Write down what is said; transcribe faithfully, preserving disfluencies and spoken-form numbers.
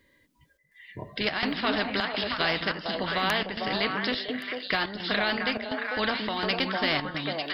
Die einfache Blattspreite ist oval bis elliptisch, ganzrandig oder vorne gezähnt.